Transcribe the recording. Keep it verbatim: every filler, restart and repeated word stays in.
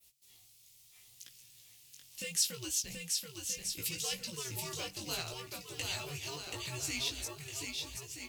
Thanks for listening. Thanks for listening. If you'd like to learn more about the lab and how we help organizations, organizations, organizations.